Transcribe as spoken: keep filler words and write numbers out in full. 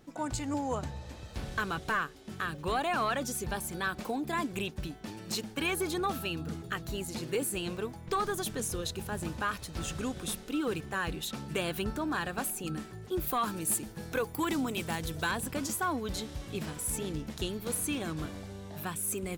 Continua. Amapá, agora é hora de se vacinar contra a gripe. De treze de novembro a quinze de dezembro, todas as pessoas que fazem parte dos grupos prioritários devem tomar a vacina. Informe-se, procure uma unidade básica de saúde e vacine quem você ama. Vacina é